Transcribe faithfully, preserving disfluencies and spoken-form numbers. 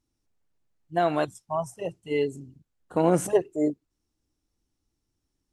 Não, mas com certeza. Com certeza.